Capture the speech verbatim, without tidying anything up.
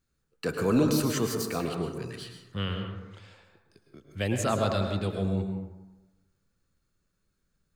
Der Gründungszuschuss ist gar nicht notwendig. Mhm. Wenn es aber dann wiederum